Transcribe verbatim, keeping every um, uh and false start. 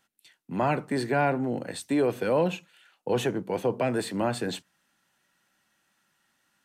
Μάρτης γάρ μου εστί ο Θεός, ως επιποθώ πάντες ημάς εν